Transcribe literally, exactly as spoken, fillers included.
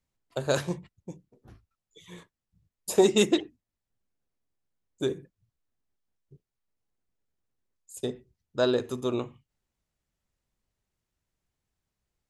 Ajá. Sí, sí, sí. Dale, tu turno.